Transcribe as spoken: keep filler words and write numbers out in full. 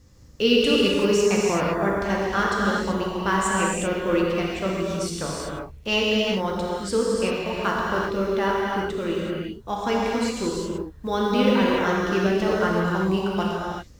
এইটো একৈছ একৰ অৰ্থাৎ আঠ দশমিক পাঁচ হেক্টৰ পৰিক্ষেত্ৰ বিশিষ্ট এক মঠ য'ত এশ সাতসত্তৰটা কুঠৰী, অসংখ্য স্তূপ, মন্দিৰ আৰু আন কেইবাটাও আনুষঙ্গিক সত্ৰ